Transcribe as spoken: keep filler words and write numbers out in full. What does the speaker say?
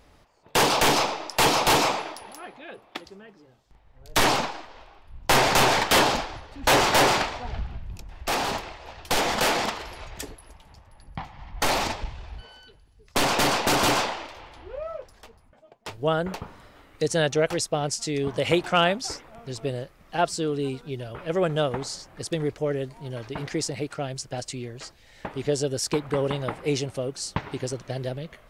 Alright, good. Take a magazine out. Two shots. Come on. One, it's in a direct response to the hate crimes. There's been a absolutely, you know, everyone knows, it's been reported, you know, the increase in hate crimes the past two years because of the scapegoating of Asian folks because of the pandemic.